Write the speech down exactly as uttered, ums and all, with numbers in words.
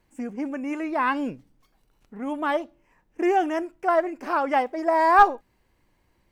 สื่อพิมพ์วันนี้หรือยังรู้ไหมเรื่องนั้นกลายเป็นข่าวใหญ่ไปแล้ว